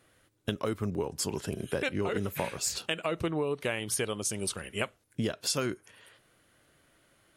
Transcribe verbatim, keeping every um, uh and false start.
an open world sort of thing that you're in the forest. An open world game set on a single screen. Yep. Yeah. So